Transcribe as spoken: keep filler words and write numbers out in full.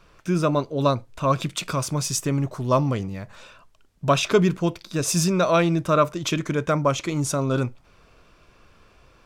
zaman olan takipçi kasma sistemini kullanmayın ya. Başka bir podcast, ya sizinle aynı tarafta içerik üreten başka insanların